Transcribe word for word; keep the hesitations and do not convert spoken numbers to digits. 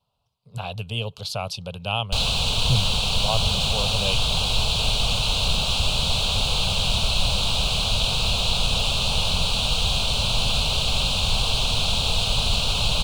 nou, de wereldprestatie bij de dames. We hadden het vorige week.